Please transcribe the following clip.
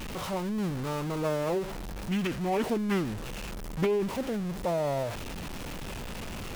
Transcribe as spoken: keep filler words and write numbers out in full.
ครั้งหนึ่งนานมาแล้วมีเด็กน้อยคนหนึ่งเดินเข้าไปในป่า